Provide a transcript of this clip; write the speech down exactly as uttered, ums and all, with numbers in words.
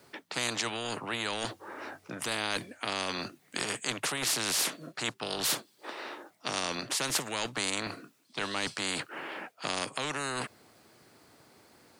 tangible, real, that um, increases people's um, sense of well-being. There might be uh, odor